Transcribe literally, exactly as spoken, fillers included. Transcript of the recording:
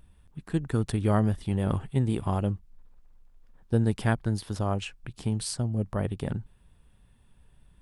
We could go to Yarmouth, you know, in the autumn. Then the captain's visage became somewhat bright again.